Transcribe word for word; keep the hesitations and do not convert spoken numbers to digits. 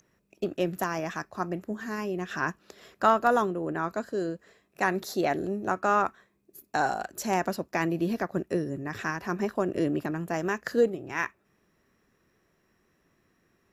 อิ่มเอมใจอะค่ะความเป็นผู้ให้นะคะก็ก็ลองดูเนาะก็คือการเขียนแล้วก็แชร์ประสบการณ์ดีๆให้กับคนอื่นนะคะทำให้คนอื่นมีกำลังใจมากขึ้นอย่างเงี้ย